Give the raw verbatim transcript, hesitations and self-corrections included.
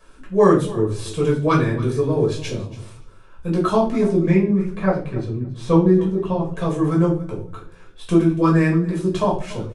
Wordsworth stood at one end of the lowest shelf, and a copy of the Maynooth Catechism, sewn into the cloth cover of a notebook, stood at one end of the top shelf.